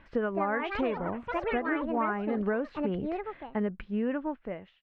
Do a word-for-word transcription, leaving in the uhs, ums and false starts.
stood a large table spread with wine and roast meat and a beautiful fish.